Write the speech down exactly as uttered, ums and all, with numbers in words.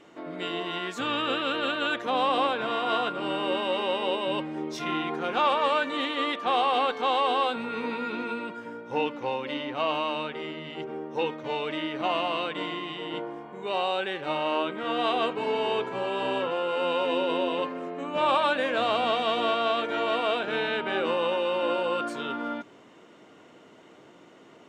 自らの力に立たん誇りあり誇りあり我らが母校我らがエベオツ